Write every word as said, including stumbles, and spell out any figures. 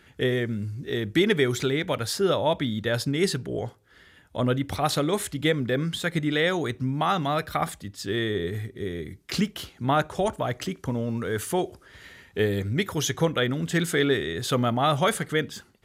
øh, øh, bindevævslæber, der sidder oppe i deres næsebor. Og når de presser luft igennem dem, så kan de lave et meget, meget kraftigt øh, øh, klik, meget kortvarigt klik på nogle øh, få øh, mikrosekunder i nogle tilfælde, som er meget højfrekvent.